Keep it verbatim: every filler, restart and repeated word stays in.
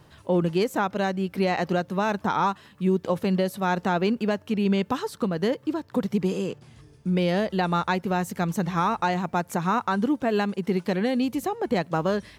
ඔවුන්ගේ සාපරාධී ක්‍රියා ඇතුළත් වාර්තා යූත් ඔෆෙන්ඩර්ස් වාර්තාවෙන් ඉවත් කිරීමේ පහසුකමද ඉවත් කොට තිබේ. මෙය ළමා අයිතිවාසිකම් සඳහා අයහපත් සහ අඳුරු පැල්ලම් ඉතිරි කරන නීති සම්මතයක් බව